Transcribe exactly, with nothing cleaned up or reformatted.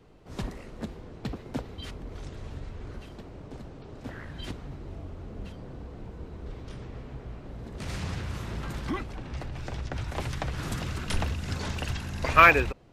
Behind us.